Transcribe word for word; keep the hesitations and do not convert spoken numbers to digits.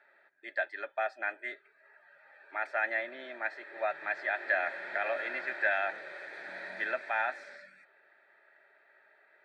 tidak dilepas, nanti masanya ini masih kuat, masih ada. Kalau ini sudah dilepas,